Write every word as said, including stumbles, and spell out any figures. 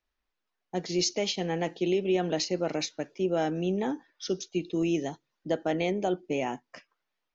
Existeixen en equilibri amb la seva respectiva amina substituïda, depenent del pH.